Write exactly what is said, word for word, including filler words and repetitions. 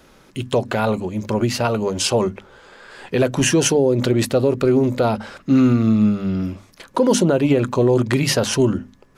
y toca algo, improvisa algo en sol. El acucioso entrevistador pregunta, mmm, ¿cómo sonaría el color gris-azul?